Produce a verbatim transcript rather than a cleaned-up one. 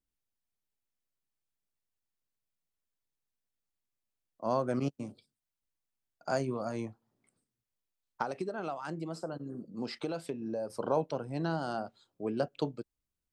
اه جميل. ايوه ايوه. على كده انا لو عندي مثلا مشكله في ال- في الراوتر هنا واللابتوب،